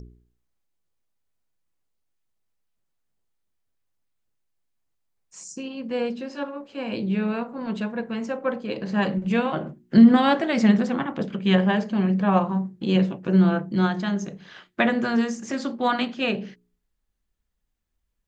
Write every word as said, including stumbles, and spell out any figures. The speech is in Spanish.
Sí, de hecho es algo que yo veo con mucha frecuencia porque, o sea, yo no veo televisión entre semana, pues porque ya sabes que uno el trabajo y eso, pues no da, no da chance. Pero entonces se supone que